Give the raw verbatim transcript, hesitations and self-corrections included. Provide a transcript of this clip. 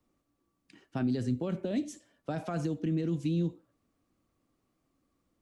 famílias importantes, vai fazer o primeiro vinho